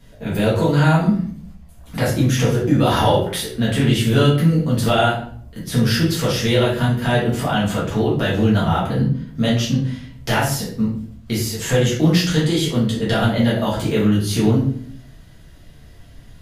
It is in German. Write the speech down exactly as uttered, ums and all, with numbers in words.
Wirkung haben, dass Impfstoffe überhaupt natürlich wirken, und zwar zum Schutz vor schwerer Krankheit und vor allem vor Tod bei vulnerablen Menschen. Das ist völlig unstrittig und daran ändert auch die Evolution